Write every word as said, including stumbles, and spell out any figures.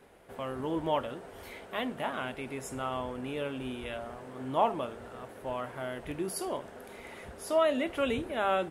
for a role model, and that it is now nearly uh, normal uh, for her to do so. So I literally uh,